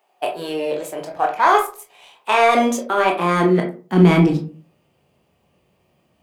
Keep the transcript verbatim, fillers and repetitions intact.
You listen to podcasts. And I am Amanda